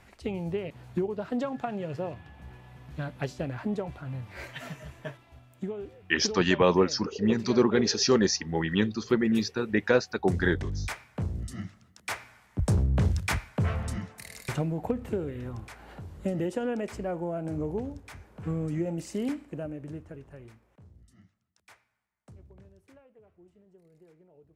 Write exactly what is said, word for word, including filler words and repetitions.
특징인데 요것도 한정판이어서 아시잖아요. 한정판은 Esto ha llevado al surgimiento de organizaciones y movimientos feministas de casta concretos. 전부 콜트예요. 내셔널 매치라고 하는 거고 유엠씨 그다음에 밀리터리 타임. 보면은 슬라이드가 보이시는지 모르는데 여기는 어둡고